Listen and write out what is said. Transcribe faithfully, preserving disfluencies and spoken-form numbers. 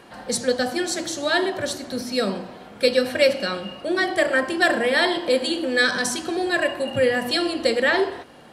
explotación sexual e prostitución, que lle ofrezcan unha alternativa real e digna, así como unha recuperación integral